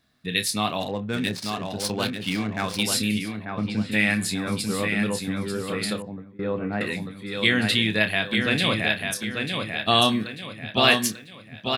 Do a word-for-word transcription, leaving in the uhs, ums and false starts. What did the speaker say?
That it's not all of them. It's not all a select few, and how he's seen Clemson fans, you know, throw up the middle finger, throw stuff on the field, and I guarantee you that happens. I know it happens. I know it happens. Um, but but